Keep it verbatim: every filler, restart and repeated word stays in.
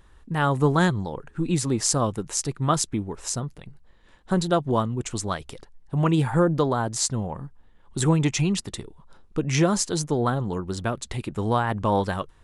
Now the landlord, who easily saw that the stick must be worth something, hunted up one which was like it, and when he heard the lad snore, was going to change the two, but just as the landlord was about to take it, the lad bawled out,